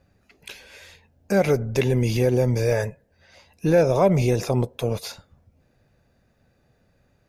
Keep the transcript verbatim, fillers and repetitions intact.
Err-d mgal amdan, ladɣa mgal tameṭṭut.